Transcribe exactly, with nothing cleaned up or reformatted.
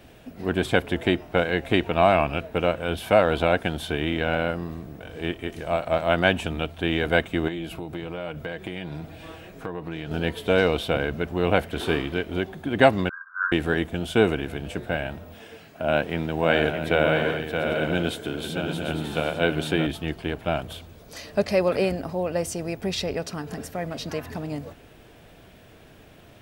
We'll just have to keep uh, keep an eye on it, but uh, as far as I can see, um, it, it, I, I imagine that the evacuees will be allowed back in probably in the next day or so, but we'll have to see. The, the, the government is very conservative in Japan uh, in the way it, uh, it uh, administers and, and uh, oversees nuclear plants. Okay, well, Ian Hore-Lacy, we appreciate your time. Thanks very much indeed for coming in.